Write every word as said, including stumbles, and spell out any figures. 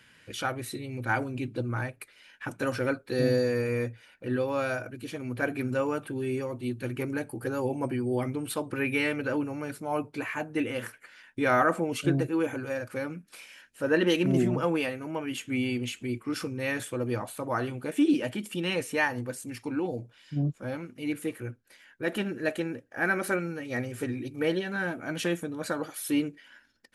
الشعب الصيني متعاون جدا معاك. حتى لو شغلت مم. آه، اللي هو ابلكيشن المترجم دوت ويقعد يترجم لك وكده، وهم بيبقوا عندهم صبر جامد قوي ان هم يسمعوا لك لحد الاخر، يعرفوا مشكلتك مم. ايه ويحلوها لك، فاهم؟ فده اللي بيعجبني فيهم مم. قوي، يعني ان هم مش بي مش بيكروشوا الناس ولا بيعصبوا عليهم كده. في اكيد في ناس يعني، بس مش كلهم، مم. فاهم؟ هي دي الفكره. لكن لكن انا مثلا يعني في الاجمالي انا انا شايف ان مثلا اروح الصين